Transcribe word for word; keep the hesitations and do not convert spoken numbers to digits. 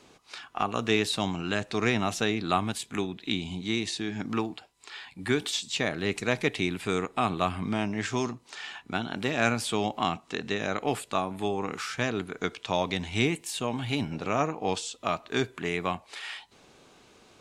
Alla de som lätt att rena sig Lammets blod i Jesu blod. Guds kärlek räcker till för alla människor, men det är så att det är ofta vår självupptagenhet som hindrar oss att uppleva